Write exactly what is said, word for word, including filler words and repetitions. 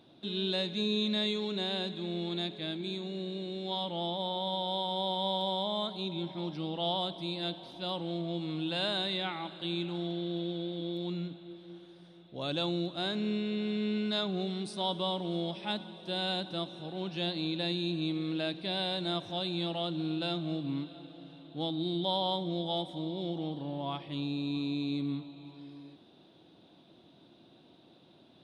الذين ينادونك من وراء الحجرات أكثرهم لا يعقلون ولو أنهم صبروا حتى تخرج إليهم لكان خيرا لهم والله غفور رحيم.